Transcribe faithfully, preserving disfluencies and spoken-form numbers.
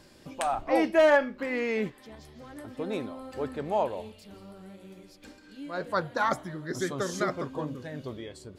I tempi! Antonino, vuoi che moro? Ma è fantastico che sei tornato. Sono super contento di essere